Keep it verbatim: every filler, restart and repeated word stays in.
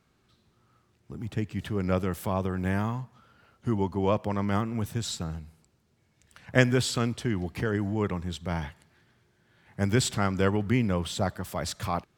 Let me take you to another father now who will go up on a mountain with his son. And this son too will carry wood on his back. And this time there will be no sacrifice cot